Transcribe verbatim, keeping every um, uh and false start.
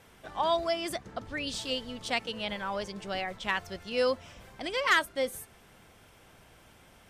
Always appreciate you checking in and always enjoy our chats with you. I think I asked this